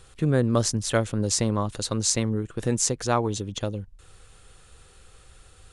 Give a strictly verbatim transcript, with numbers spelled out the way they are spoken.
Two men mustn't start from the same office on the same route within six hours of each other.